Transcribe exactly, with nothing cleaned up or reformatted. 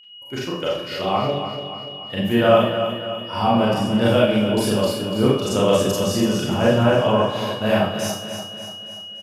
für Stuttgart geschlagen. Entweder haben halt diese Niederlage gegen Borussia was bewirkt, dass da was jetzt passiert ist in Heidenheim, aber naja, es